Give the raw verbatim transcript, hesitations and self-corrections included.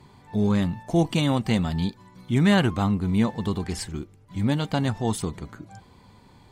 応援、貢献をテーマに夢ある番組をお届けする夢の種放送局。